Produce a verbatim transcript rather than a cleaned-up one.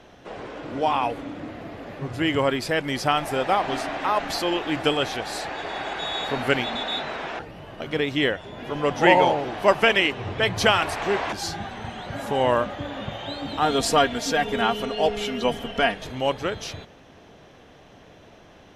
Wow. Rodrigo had his head in his hands there. That was absolutely delicious from Vinny. I get it here from Rodrigo. Whoa. For Vinny. Big chance. For either side in the second half and options off the bench. Modric.